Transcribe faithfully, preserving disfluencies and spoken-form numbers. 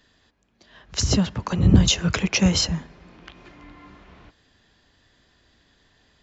все спокойной ночи выключайся